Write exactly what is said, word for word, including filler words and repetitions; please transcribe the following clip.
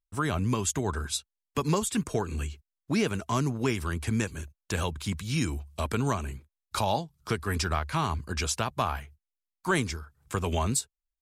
on most orders. But most importantly, we have an unwavering commitment to help keep you up and running. Call, click Grainger dot com, or just stop by. Grainger, for the ones